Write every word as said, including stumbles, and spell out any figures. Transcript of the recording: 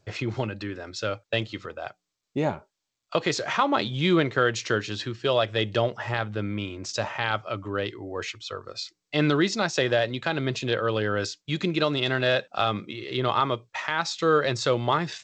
if you want to do them. So thank you for that. Yeah. Okay, so how might you encourage churches who feel like they don't have the means to have a great worship service? And the reason I say that, and you kind of mentioned it earlier, is you can get on the internet. Um, you know, I'm a pastor, and so my